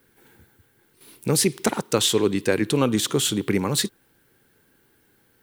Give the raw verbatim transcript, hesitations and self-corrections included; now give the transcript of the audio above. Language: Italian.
Non si tratta solo di te, ritorno al discorso di prima, non si